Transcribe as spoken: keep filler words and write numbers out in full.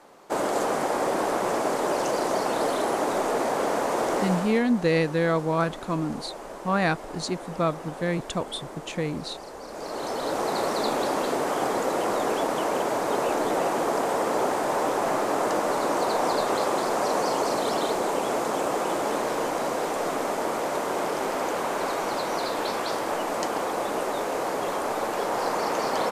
And here and there there are wide commons, high up as if above the very tops of the trees.